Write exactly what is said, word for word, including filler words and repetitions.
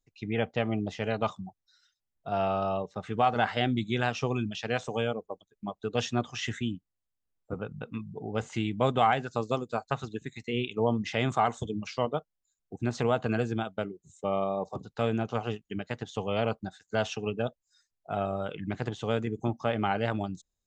الكبيره بتعمل مشاريع ضخمه. آه ففي بعض الاحيان بيجي لها شغل المشاريع صغيره، فما بتقدرش انها تخش فيه. فب- ب- وبس برضه عايزه تظل تحتفظ بفكره ايه اللي هو مش هينفع ارفض المشروع ده، وفي نفس الوقت انا لازم اقبله. ف... فبتضطر انها تروح لمكاتب صغيره تنفذ لها الشغل ده. آه المكاتب الصغيره دي بيكون قائم عليها مهندسين